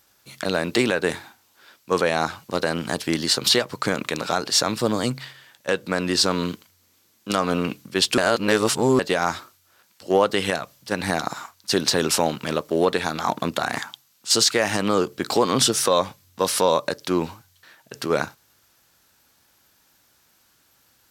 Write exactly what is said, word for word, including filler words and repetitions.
eller en del af det må være, hvordan at vi ligesom ser på køn generelt i samfundet, ikke? At man ligesom, når man, hvis du er never, at jeg bruger det her, den her tiltaleform, eller bruger det her navn om dig, så skal jeg have noget begrundelse for, hvorfor at du, at du er